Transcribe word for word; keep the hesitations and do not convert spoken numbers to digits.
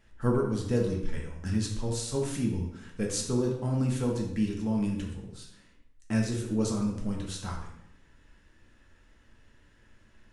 Herbert was deadly pale, and his pulse so feeble that Spilett only felt it beat at long intervals, as if it was on the point of stopping.